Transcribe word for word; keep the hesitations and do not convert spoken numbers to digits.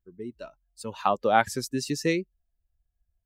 for beta. So how to access this, you say?